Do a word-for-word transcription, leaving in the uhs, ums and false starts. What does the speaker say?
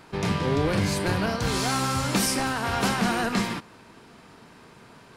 Oh, it's been a long time.